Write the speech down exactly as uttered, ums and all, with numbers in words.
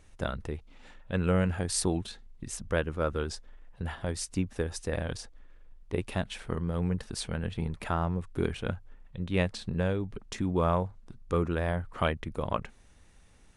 Dante, and learn how salt is the bread of others, and how steep their stairs. They catch for a moment the serenity and calm of Goethe, and yet know but too well that Baudelaire cried to God.